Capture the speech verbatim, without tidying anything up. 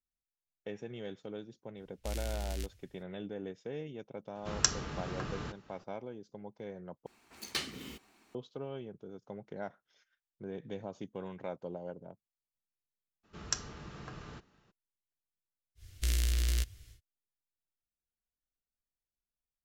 Ese nivel solo es disponible para los que tienen el D L C y he tratado pues varias veces en pasarlo y es como que no puedo frustro y entonces como que ah, de- dejo así por un rato, la verdad.